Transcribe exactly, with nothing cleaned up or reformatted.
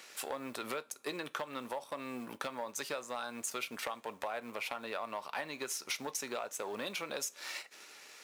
und wird in den kommenden Wochen, können wir uns sicher sein, zwischen Trump und Biden wahrscheinlich auch noch einiges schmutziger, als er ohnehin schon ist.